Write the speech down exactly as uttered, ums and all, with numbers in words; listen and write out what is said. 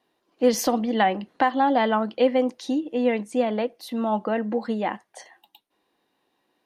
Ils sont bilingues, parlant la langue evenki et un dialecte du mongol bouriate.